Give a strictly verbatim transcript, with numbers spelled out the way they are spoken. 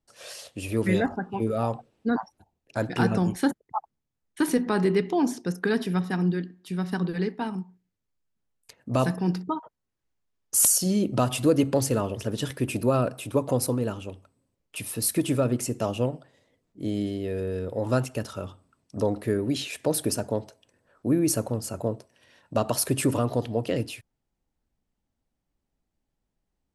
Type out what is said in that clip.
Je vais Mais ouvrir là, ça un compte. P E A, Non, un mais attends, P E A. ça, ça c'est pas des dépenses parce que là, tu vas faire de, tu vas faire de l'épargne. Ça Bah, compte pas. si bah, tu dois dépenser l'argent, ça veut dire que tu dois, tu dois consommer l'argent. Tu fais ce que tu veux avec cet argent et euh, en vingt-quatre heures. Donc euh, oui, je pense que ça compte. Oui, oui, ça compte, ça compte. Bah, parce que tu ouvres un compte bancaire et tu